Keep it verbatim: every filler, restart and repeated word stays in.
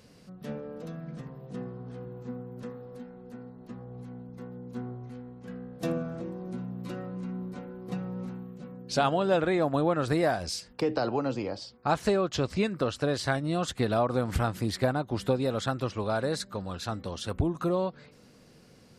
Samuel del Río, muy buenos días. ¿Qué tal? Buenos días. Hace ochocientos tres años que la Orden Franciscana custodia los santos lugares como el Santo Sepulcro